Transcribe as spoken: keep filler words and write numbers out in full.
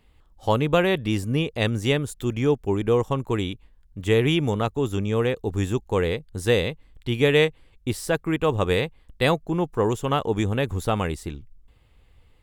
শনিবাৰে Disney M G M studio পৰিদৰ্শন কৰি জেৰী মোনাকো জুনিয়ৰে অভিযোগ কৰে যে টিগেৰে ইচ্ছাকৃতভাৱে তেওঁক কোনো প্ৰৰোচনা অবিহনে ঘুচা মাৰিছিল।